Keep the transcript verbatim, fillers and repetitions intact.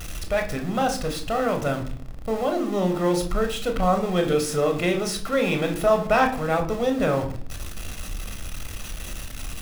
It must have startled them, for one of the little girls perched upon the windowsill gave a scream and fell backward out the window.